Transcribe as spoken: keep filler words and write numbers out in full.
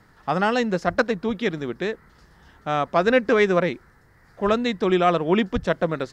அதனால் இந்த சட்டத்தை தூக்கி எறிந்துவிட்டு பதினெட்டு வயது வரை குழந்தை தொழிலாளர் ஒழிப்பு சட்டம் என்ற